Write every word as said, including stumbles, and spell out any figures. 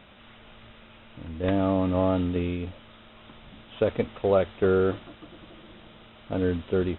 And down on the second collector, one hundred thirty